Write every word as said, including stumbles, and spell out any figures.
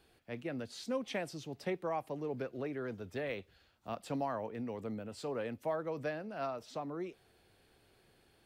Again, the snow chances will taper off a little bit later in the day uh, tomorrow in northern Minnesota. In Fargo, then, uh, summary.